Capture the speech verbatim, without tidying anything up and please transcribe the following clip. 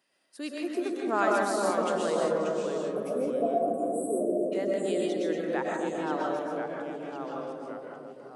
So we picked the prize of congratulations. Then begins your journey back to the palace.